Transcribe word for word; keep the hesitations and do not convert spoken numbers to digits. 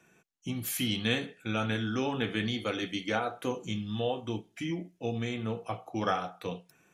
Infine, l'anellone veniva levigato in modo più o meno accurato.